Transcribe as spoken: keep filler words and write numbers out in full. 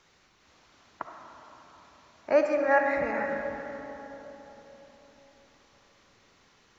эдди мерфи.